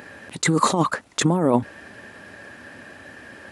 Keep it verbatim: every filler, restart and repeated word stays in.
At two o'clock tomorrow.